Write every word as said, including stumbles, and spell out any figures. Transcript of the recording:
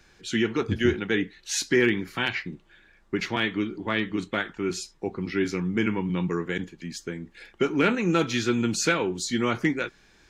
So you've got to do it in a very sparing fashion, which why it goes, why it goes back to this Occam's razor minimum number of entities thing. But learning nudges in themselves, you know, I think that